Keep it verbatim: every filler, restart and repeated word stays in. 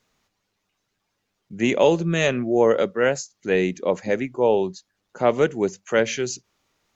The old man wore a breastplate of heavy gold, covered with precious